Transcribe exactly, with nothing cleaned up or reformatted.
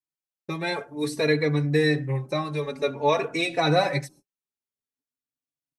तो मैं उस तरह के बंदे ढूंढता हूँ जो मतलब, और एक आधा